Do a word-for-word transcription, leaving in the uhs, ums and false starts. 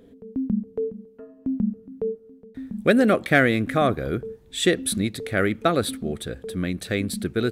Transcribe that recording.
When they're not carrying cargo, ships need to carry ballast water to maintain stability